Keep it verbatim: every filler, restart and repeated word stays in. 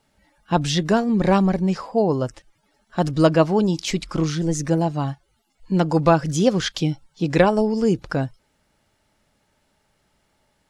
Обжигал мраморный холод. От благовоний чуть кружилась голова. На губах девушки играла улыбка.